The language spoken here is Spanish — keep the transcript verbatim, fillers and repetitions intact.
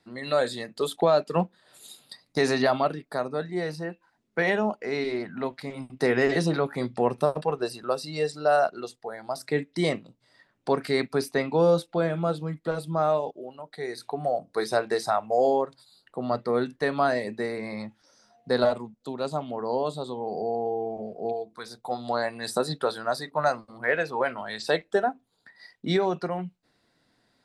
en mil novecientos cuatro, que se llama Ricardo Eliezer, pero eh, lo que interesa y lo que importa, por decirlo así, es la, los poemas que él tiene, porque pues tengo dos poemas muy plasmados, uno que es como pues al desamor, como a todo el tema de, de, de las rupturas amorosas o, o, o pues como en esta situación así con las mujeres, o bueno, etcétera, y otro